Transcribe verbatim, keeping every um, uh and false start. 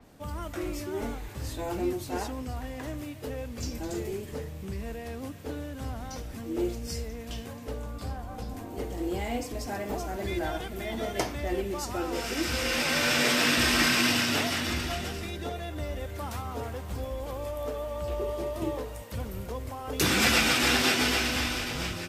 इसमें स्वाद अनुसार हल्दी, मिर्च, ये धनिया है। इसमें सारे मसाले मिला रखे हैं, मैं पहले मिक्स कर देती हूँ।